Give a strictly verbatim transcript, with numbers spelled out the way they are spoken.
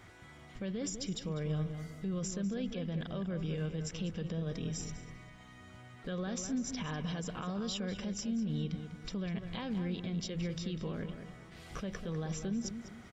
For this tutorial, we will simply give an overview of its capabilities. The Lessons tab has all the shortcuts you need to learn every inch of your keyboard. Click the Lessons